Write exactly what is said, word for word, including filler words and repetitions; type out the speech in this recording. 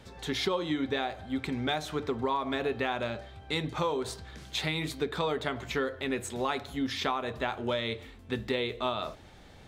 to show you that you can mess with the raw metadata in post, change the color temperature, and it's like you shot it that way the day of.